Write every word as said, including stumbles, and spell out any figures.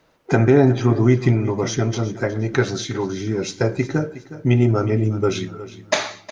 També ha introduït innovacions en tècniques de cirurgia estètica mínimament invasiva.